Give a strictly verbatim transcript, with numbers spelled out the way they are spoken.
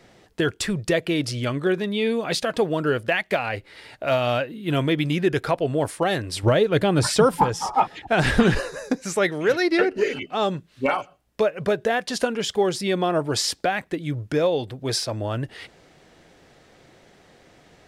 they're two decades younger than you, I start to wonder if that guy, uh, you know, maybe needed a couple more friends, right? Like on the surface, it's like, really, dude? Um, yeah. But, but that just underscores the amount of respect that you build with someone.